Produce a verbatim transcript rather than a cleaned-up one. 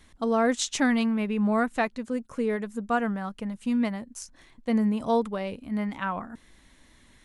A large churning may be more effectively cleared of the buttermilk in a few minutes than in the old way in an hour.